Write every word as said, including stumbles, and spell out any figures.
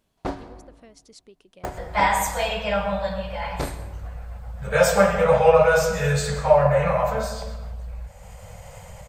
He was the first to speak again. What's the best way to get a hold of you guys? The best way to get a hold of us is to call our main office.